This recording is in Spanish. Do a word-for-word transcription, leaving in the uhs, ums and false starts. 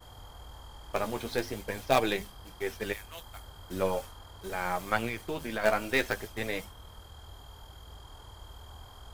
para muchos es impensable y que se le nota lo, la magnitud y la grandeza que tiene